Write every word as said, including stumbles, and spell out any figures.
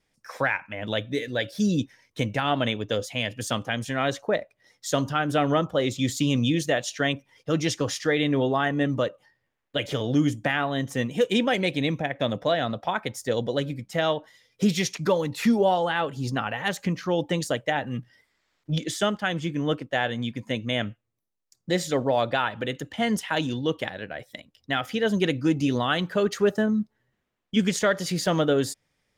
crap, man. Like, like he can dominate with those hands, but sometimes they're not as quick. Sometimes on run plays, you see him use that strength. He'll just go straight into a lineman, but like he'll lose balance and he he might make an impact on the play on the pocket still, but like you could tell he's just going too all out. He's not as controlled, things like that. And you, sometimes you can look at that and you can think, man, this is a raw guy, but it depends how you look at it, I think. Now, if he doesn't get a good D-line coach with him, you could start to see some of those